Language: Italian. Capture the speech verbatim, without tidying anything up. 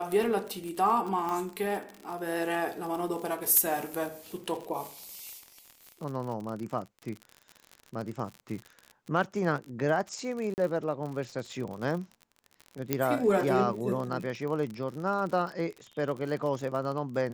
avviare l'attività, ma anche avere la manodopera che serve. Tutto qua. No, no, no, ma di fatti, ma di fatti. Martina, grazie mille per la conversazione. Io ti, ra- ti Figurati. auguro una piacevole giornata e spero che le cose vadano bene